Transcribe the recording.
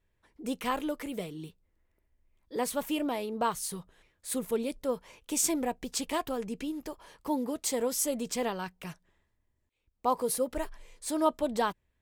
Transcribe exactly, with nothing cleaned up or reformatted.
di Carlo Crivelli. La sua firma è in basso, sul foglietto che sembra appiccicato al dipinto con gocce rosse di cera lacca. Poco sopra sono appoggiate